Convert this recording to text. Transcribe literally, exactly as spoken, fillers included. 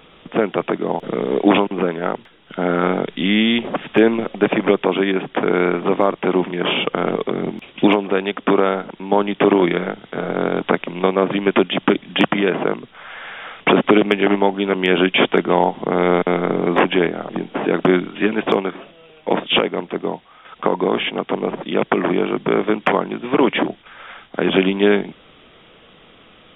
centra tego urządzenia. I w tym defibrylatorze jest zawarte również urządzenie, które monitoruje takim, no nazwijmy to G P S-em, przez który będziemy mogli namierzyć tego złodzieja. Więc jakby z jednej strony ostrzegam tego kogoś, natomiast i apeluję, żeby ewentualnie zwrócił. A jeżeli nie